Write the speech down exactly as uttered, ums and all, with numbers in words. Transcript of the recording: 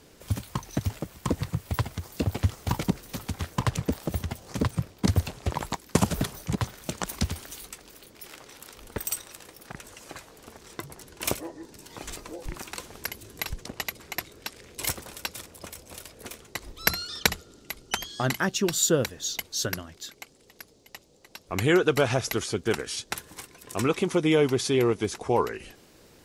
I'm at your service, Sir Knight. I'm here at the behest of Sir Divish. I'm looking for the overseer of this quarry.